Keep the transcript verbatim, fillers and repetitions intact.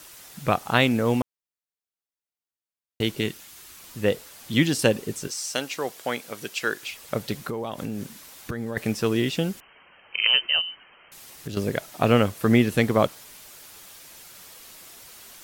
but I know my take it that you just said it's a central point of the church of to go out and bring reconciliation. Yeah. Which is like, I don't know, for me to think about